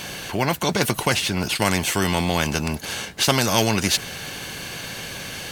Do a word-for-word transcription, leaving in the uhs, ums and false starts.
Well, I've got a bit of a question that's running through my mind and something that I want to discuss.